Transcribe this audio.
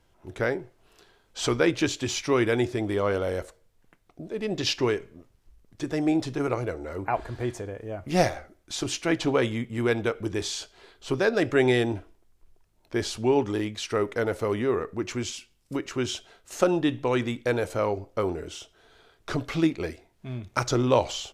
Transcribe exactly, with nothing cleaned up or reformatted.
Okay? So they just destroyed anything the I L A F, they didn't destroy it. Did they mean to do it? I don't know. Outcompeted it, yeah. Yeah. So straight away you, you end up with this. So then they bring in this World League stroke N F L Europe, which was which was funded by the N F L owners completely mm. at a loss.